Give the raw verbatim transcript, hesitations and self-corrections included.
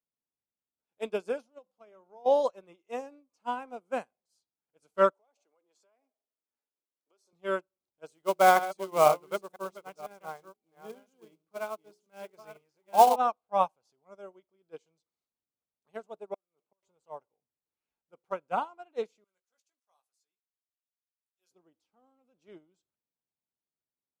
And does Israel play a role in the end time events? It's a fair question, wouldn't you say? Listen here, as you go back to uh, November first, nineteen ninety-nine, Newsweek put out this magazine all about prophecy, one of their weekly editions. Here's what they wrote in this article. The predominant issue in the Christian prophecy is the return of the Jews